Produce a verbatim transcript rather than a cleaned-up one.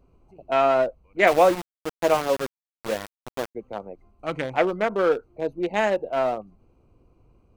Uh, yeah, while you head on over to that, that's a good comic. Okay. I remember, because we had, um,